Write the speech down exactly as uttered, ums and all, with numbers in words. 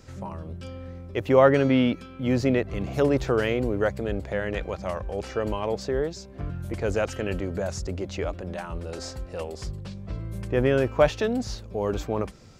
farm. If you are going to be using it in hilly terrain, we recommend pairing it with our Ultra model series because that's going to do best to get you up and down those hills. If you have any other questions or just want to